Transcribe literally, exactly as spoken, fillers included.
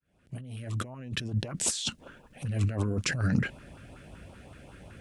Many have gone into the depths and have never returned.